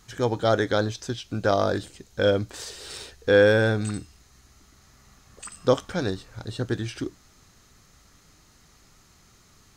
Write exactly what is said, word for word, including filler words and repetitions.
Ich glaube gerade gar nicht züchten, da ich, ähm, ähm, doch kann ich. Ich habe ja die Stu...